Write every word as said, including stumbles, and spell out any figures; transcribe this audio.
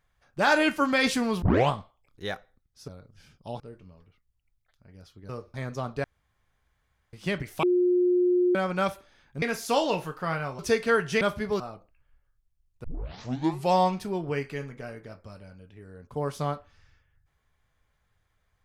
That information was wrong. Yeah. So, all they're demoted. I guess we got hands on deck. You can't be f***ing have enough. And then a solo for crying out loud. Take care of Jane. Enough people out. Vong to awaken, the guy who got butt ended here in Coruscant.